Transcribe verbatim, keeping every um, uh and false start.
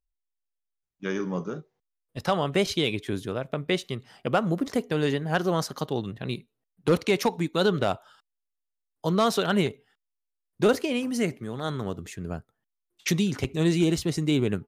Yayılmadı. E tamam beş G'ye geçiyoruz diyorlar. Ben beş G ya ben mobil teknolojinin her zaman sakat olduğunu, hani dört G çok büyük bir adım da ondan sonra hani dört G neyimize yetmiyor onu anlamadım şimdi ben. Şu değil, teknoloji gelişmesin değil benim